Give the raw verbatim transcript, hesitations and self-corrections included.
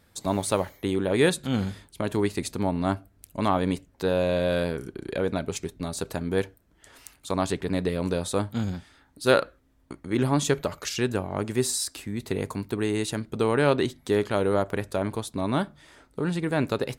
han også har vært i juli-august, mm. som er de to viktigste månedene. Og nå er vi midt, jeg vet nær på slutten av september, så han har sikkert en idé om det også. Mm. Så ville han kjøpt aksjer i dag hvis Q tre kom til å bli kjempedårlig, og det ikke klarer å være på rett vei med kostnadene? Da vil han sikkert vente til